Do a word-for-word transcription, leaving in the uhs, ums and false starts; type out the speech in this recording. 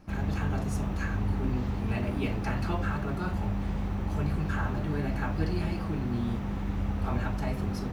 ท่านประธานเราจะสอบถามคุณถึงรายละเอียดการเข้าพักแล้วก็ของคนที่คุณพามาด้วยนะครับเพื่อที่ให้คุณมีความประทับใจสูงสุด